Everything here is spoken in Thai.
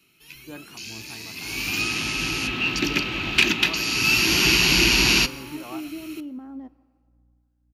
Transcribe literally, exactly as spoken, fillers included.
เพื่อนขับมอเตอร์ไซค์มาตามที่เราว่า